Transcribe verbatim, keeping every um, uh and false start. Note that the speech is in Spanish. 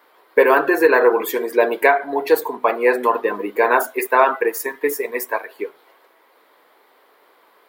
Pero antes de la Revolución Islámica, muchas compañías norteamericanas estaban presentes en esta región.